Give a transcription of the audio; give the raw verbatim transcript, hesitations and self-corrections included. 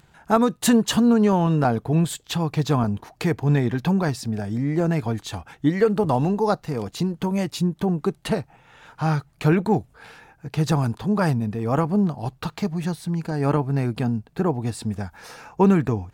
아무튼 첫눈이 오는 날 공수처 개정안 국회 본회의를 통과했습니다. 일 년에 걸쳐 일 년도 넘은 것 같아요. 진통의 진통 끝에 아 결국 개정안 통과했는데 여러분 어떻게 보셨습니까? 여러분의 의견 들어보겠습니다. 오늘도